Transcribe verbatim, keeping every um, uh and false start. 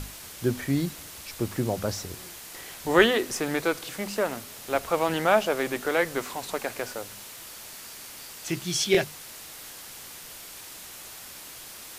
Depuis, je ne peux plus m'en passer. Vous voyez, c'est une méthode qui fonctionne. La preuve en image avec des collègues de France trois Carcassonne. C'est ici à